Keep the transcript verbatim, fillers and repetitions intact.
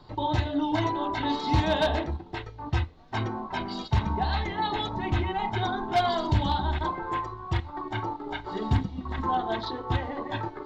pour louer notre Dieu. Car la bonté qu'il est en toi, c'est lui qui nous a rachetés.